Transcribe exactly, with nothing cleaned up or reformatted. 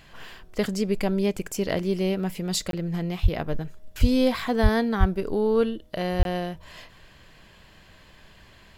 بتاخديه بكميات كتير قليلة، ما في مشكلة من هالناحية أبدا. في حدا عم بيقول آه